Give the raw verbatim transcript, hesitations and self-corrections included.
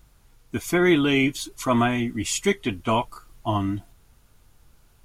The ferry leaves from a restricted dock on